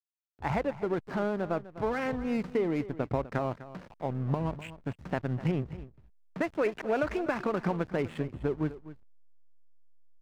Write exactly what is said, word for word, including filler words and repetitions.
ahead of the return of a brand new series of the podcast on March the seventeenth. This week, we're looking back on a conversation that was